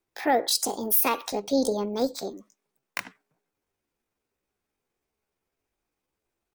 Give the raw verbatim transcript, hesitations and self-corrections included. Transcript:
Approach to encyclopedia making.